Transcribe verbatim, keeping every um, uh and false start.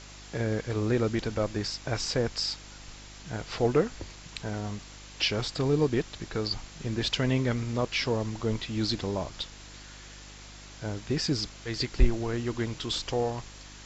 uh, a little bit about this assets uh, folder, um, just a little bit, because in this training I'm not sure I'm going to use it a lot. Uh, this is basically where you're going to store